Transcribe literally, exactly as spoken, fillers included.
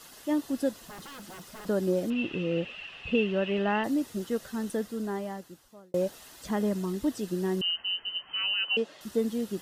yang ku zhe do ne ni e pe yo re la ni thun ju khan zhe du na ya gi thole chale mang bu ji gi na zhen ju gi